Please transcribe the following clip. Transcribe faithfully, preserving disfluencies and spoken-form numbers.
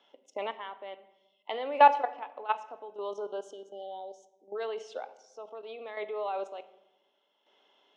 It's going to happen. And then we got to our last couple duels of the season, and I was really stressed. So for the You Marry duel, I was like,